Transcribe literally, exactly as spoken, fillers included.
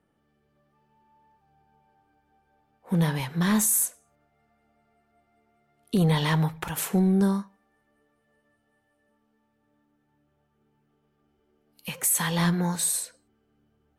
Una vez más, inhalamos profundo. Exhalamos